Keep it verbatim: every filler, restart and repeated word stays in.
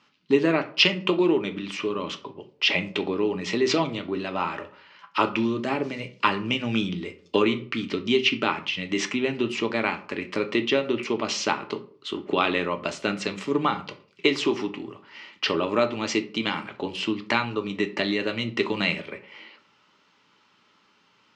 Le darà cento corone per il suo oroscopo. Cento corone, se le sogna quell'avaro. Ha dovuto darmene almeno mille. Ho riempito dieci pagine descrivendo il suo carattere e tratteggiando il suo passato, sul quale ero abbastanza informato, e il suo futuro. Ci ho lavorato una settimana, consultandomi dettagliatamente con R.